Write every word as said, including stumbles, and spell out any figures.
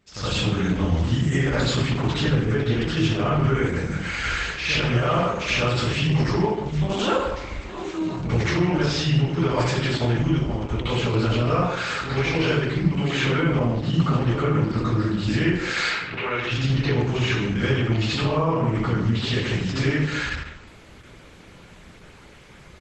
Station de Normandie et Anne-Sophie Courtier, la nouvelle directrice générale de l'E N N. Chère chère Anne-Sophie, bonjour. Bonjour. Bonjour, merci beaucoup d'avoir accepté ce rendez-vous, de prendre un peu de temps sur vos agendas pour échanger avec nous donc, sur l'E N Normandie, grande école, comme, comme je le disais, dont la légitimité repose sur une belle et longue histoire, une école multi-accréditée,